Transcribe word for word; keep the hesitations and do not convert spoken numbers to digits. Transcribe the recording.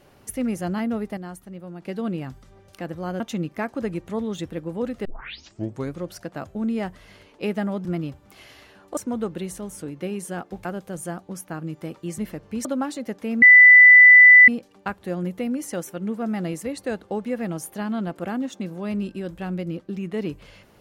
S tim i za najnovite nastani во Македонија, каде влада начини како да ги продолжи преговорите во Европската Унија еден одмени. Осмо до Брисел со идеи за укладата за уставните измифе пис. Домашните теми актуелни теми се осврнуваме на извештајот објавен од страна на поранешни воени и одбранбени лидери